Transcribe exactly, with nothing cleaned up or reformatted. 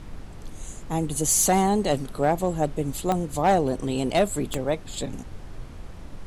and the sand and gravel had been flung violently in every direction.